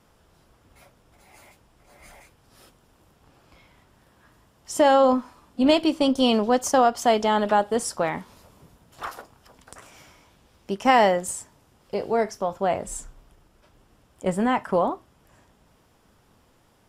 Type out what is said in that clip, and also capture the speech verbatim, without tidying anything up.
So you may be thinking, what's so upside down about this square? Because it works both ways. Isn't that cool?